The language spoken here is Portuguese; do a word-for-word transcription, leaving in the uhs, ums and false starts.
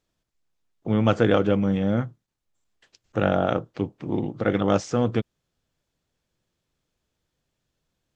o meu material de amanhã para para gravação. Eu tenho